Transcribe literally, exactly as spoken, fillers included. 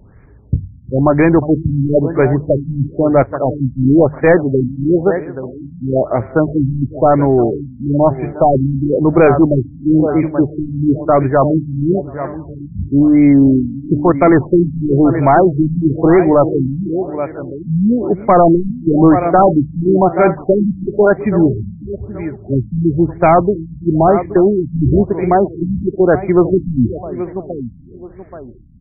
É uma grande oportunidade para a gente estar começando a, a, a sede da empresa. A Santos está no, no nosso estado, no Brasil, mas no estado já há muito tempo. E se fortalecendo mais, o emprego lá também. E o Paraná, o meu estado, tem uma tradição de corporativismo. Nós somos o estado que mais tem, que mais tem corporativas no país.